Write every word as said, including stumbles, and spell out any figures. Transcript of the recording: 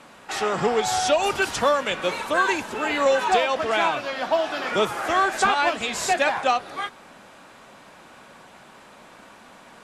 Who is so determined, the thirty-three-year-old Dale Brown, the third time he stepped up